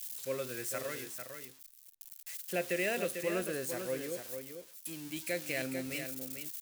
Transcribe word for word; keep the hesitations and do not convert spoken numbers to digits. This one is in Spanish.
polos de desarrollo. desarrollo. La teoría de la los teoría polos de, de desarrollo, de desarrollo indica que al momento, al momento